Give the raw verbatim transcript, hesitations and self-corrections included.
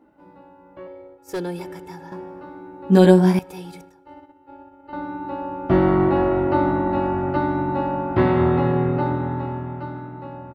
その館は呪われていると。